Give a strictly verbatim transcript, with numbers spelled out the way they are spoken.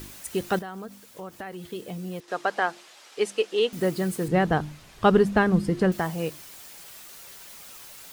इसकी क़दामत और तारीख़ी अहमियत का पता इसके एक दर्जन से ज़्यादा कब्रिस्तानों से चलता है।